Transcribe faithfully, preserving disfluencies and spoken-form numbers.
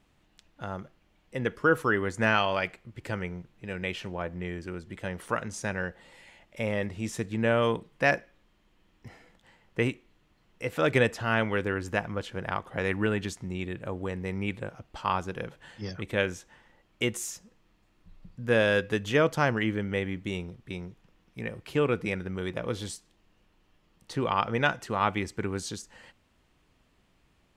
um, in the periphery was now like becoming, you know, nationwide news. It was becoming front and center. And he said, you know, that they, it felt like in a time where there was that much of an outcry, they really just needed a win. They needed a, a positive, yeah. because it's the, the jail time, or even maybe being, being, you know, killed at the end of the movie. That was just too, I mean, not too obvious, but it was just,